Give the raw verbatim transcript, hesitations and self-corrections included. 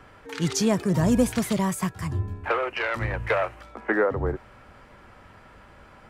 一躍大ベストセラー作家に。Hello, Jeremy. I've got to figure out a way to